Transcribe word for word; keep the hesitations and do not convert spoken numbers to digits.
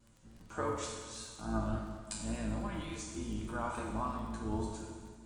approach this. Um, and I want to use the graphic modeling tools to